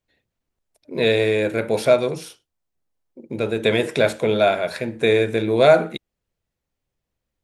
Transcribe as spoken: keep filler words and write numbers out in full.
eh, reposados, donde te mezclas con la gente del lugar